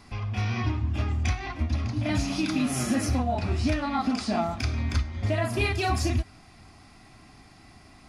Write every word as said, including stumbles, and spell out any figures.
Teraz hipis zespołowy, Zielona Dusza. Teraz wielki okrzyk.